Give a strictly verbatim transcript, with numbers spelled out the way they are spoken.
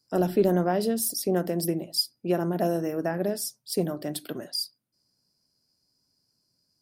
A la fira no vages si no tens diners i a la Mare de Déu d'Agres si no ho tens promès.